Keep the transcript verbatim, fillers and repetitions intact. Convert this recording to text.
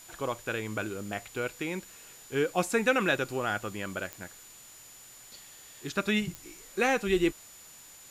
karakterein belül megtörtént, azt szerintem nem lehetett volna átadni embereknek. És tehát, hogy lehet, hogy egyébként